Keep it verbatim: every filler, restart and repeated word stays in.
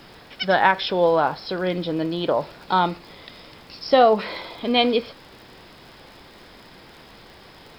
the actual uh, syringe and the needle. Um, so, and then it's